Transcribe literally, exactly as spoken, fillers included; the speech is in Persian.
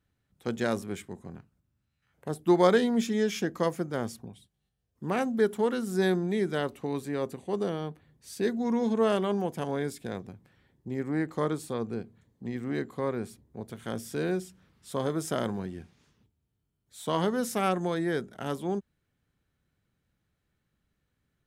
تا جذبش بکنم. پس دوباره این میشه یه شکاف دستمزد. من به طور ضمنی در توضیحات خودم سه گروه رو الان متمایز کردم: نیروی کار ساده، نیروی کار متخصص، صاحب سرمایه. صاحب سرمایه از اون